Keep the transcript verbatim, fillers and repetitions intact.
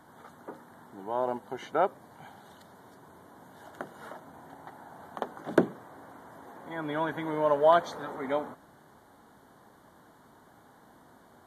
The bottom pushed up. And the only thing we want to watch that we don't